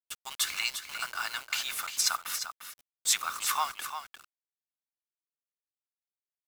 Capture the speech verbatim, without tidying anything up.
und lehnten an einem Kiefernzapf. Sie waren Freunde.